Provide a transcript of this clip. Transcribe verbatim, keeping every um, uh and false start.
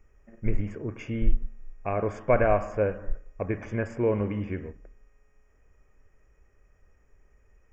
mizí z očí a rozpadá se, aby přineslo nový život.